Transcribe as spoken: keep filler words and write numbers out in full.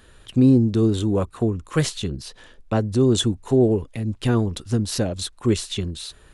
mean those who are called Christians, but those who call and count themselves Christians.